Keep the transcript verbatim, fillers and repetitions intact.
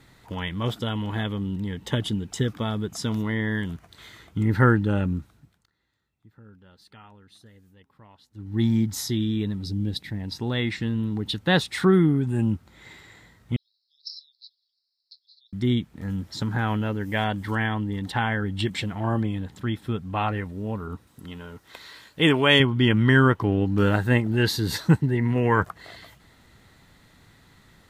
point. Most of them will have them, you know, touching the tip of it somewhere, and you've heard um, you've heard uh, scholars say that they crossed the Reed Sea and it was a mistranslation. Which, if that's true, then you know, deep, and somehow or another God drowned the entire Egyptian army in a three-foot body of water. You know, either way, it would be a miracle. But I think this is the more